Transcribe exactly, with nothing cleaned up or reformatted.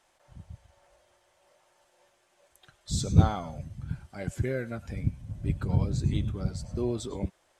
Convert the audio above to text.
So now I fear nothing, because it was those omens